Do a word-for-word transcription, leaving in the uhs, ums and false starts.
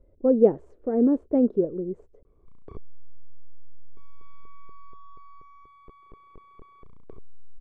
Well, yes, for I must thank you at least.